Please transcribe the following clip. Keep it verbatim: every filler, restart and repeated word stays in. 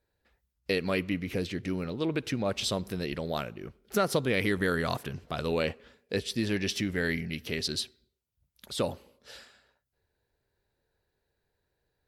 It might be because you're doing a little bit too much of something that you don't want to do. It's not something I hear very often, by the way. It's, these are just two very unique cases. So